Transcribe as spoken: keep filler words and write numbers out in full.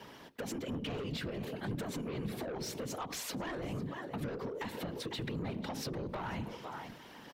doesn't engage with and doesn't reinforce this upswelling of local efforts which have been made possible by